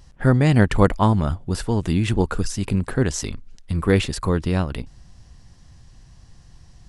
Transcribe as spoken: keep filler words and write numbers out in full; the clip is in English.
Her manner toward Alma was full of the usual Corsican courtesy and gracious cordiality.